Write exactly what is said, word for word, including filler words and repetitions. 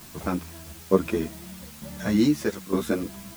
importante, porque allí se reproducen